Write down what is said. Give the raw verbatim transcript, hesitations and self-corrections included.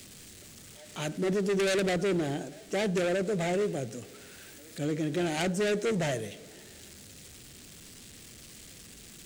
आतमध्ये तो देवाला पाहतो ना, त्याच देवाला तो बाहेरही पाहतो. कळलं? कारण आत जो आहे तोच बाहेर आहे.